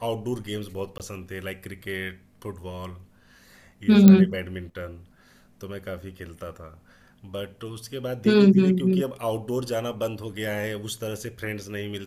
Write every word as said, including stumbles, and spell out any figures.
Outdoor games बहुत पसंद थे, लाइक क्रिकेट, फुटबॉल, ये सारे, हम्म बैडमिंटन, तो मैं काफ़ी खेलता था। बट उसके बाद धीरे हम्म धीरे, हम्म क्योंकि हम्म अब आउटडोर जाना बंद हो गया है, उस तरह से फ्रेंड्स नहीं मिलते